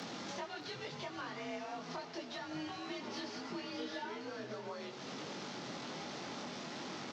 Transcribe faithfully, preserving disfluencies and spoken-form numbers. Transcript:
Stavo già per chiamare, ho fatto già un mezzo squillo.